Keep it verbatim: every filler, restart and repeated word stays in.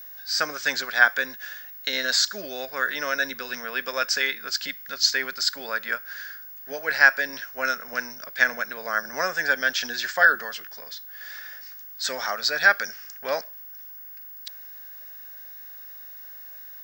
some of the things that would happen in a school, or, you know, in any building really, but let's say, let's keep, let's stay with the school idea. What would happen when, when a panel went into alarm? And one of the things I mentioned is your fire doors would close. So how does that happen? Well,